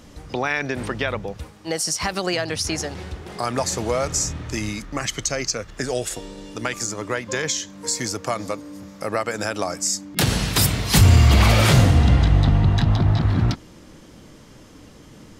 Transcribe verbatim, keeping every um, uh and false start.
bland and forgettable. And this is heavily under-seasoned. I'm lost for words. The mashed potato is awful. The makers of a great dish, excuse the pun, but a rabbit in the headlights.